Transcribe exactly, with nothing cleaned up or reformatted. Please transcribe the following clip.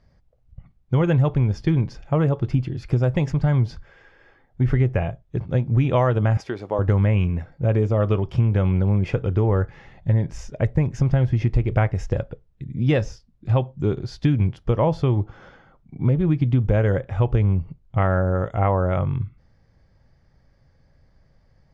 More than helping the students, how do I help the teachers? Because I think sometimes we forget that. It's like we are the masters of our domain. That is our little kingdom when we shut the door. And it's, I think sometimes we should take it back a step. Yes, help the students, but also maybe we could do better at helping our, our, um,